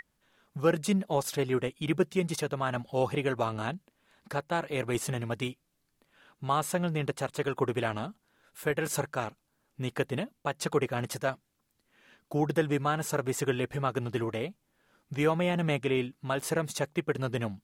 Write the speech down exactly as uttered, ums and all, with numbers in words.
Virgin ഓസ്ട്രേലിയയുടെ ഇരുപത്തിയഞ്ച് ശതമാനം ഓഹരികൾ വാങ്ങാൻ ഖത്താർ എയർവേസിന് അനുമതി. മാസങ്ങൾ നീണ്ട ചർച്ചകൾക്കൊടുവിലാണ് ഫെഡറൽ സർക്കാർ നീക്കത്തിന് പച്ചക്കൊടി കാണിച്ചത്. കൂടുതൽ വിമാന സർവീസുകൾ ലഭ്യമാകുന്നതിലൂടെ വ്യോമയാന മേഖലയിൽ മത്സരം ശക്തിപ്പെടുന്നതിനും